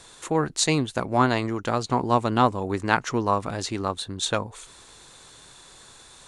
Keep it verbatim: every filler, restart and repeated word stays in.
For it seems that one angel does not love another with natural love as he loves himself.